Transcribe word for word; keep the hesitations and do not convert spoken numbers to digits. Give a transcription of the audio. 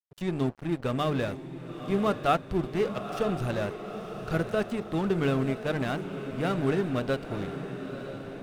ची नोकरी गमावल्यास किंवा तात्पुरते अक्षम झाल्यास खर्चाची तोंड मिळवणी करण्यास यामुळे मदत होईल.